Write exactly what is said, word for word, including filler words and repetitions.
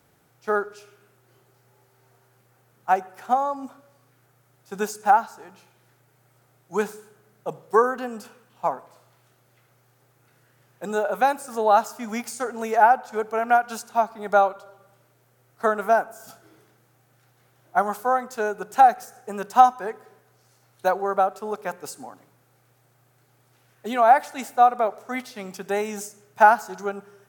Church, I come to this passage with a burdened heart. And the events of the last few weeks certainly add to it, but I'm not just talking about current events. I'm referring to the text in the topic that we're about to look at this morning. And you know, I actually thought about preaching today's passage when